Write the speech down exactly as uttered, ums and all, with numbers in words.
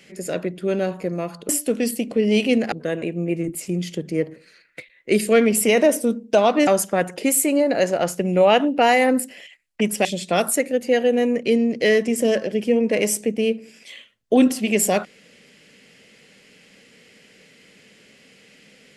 das Abitur nachgemacht. Du bist die Kollegin und dann eben Medizin studiert. Ich freue mich sehr, dass du da bist, aus Bad Kissingen, also aus dem Norden Bayerns, die zwei Staatssekretärinnen in äh, dieser Regierung der S P D. Und wie gesagt,